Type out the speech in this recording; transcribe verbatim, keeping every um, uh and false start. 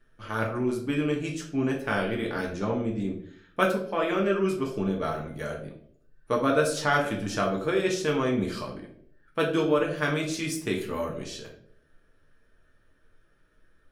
هر روز بدون هیچ گونه تغییری انجام میدیم و تا پایان روز به خونه برمیگردیم و بعد از چرخی تو شبکه‌های اجتماعی میخوابیم و دوباره همه چیز تکرار میشه.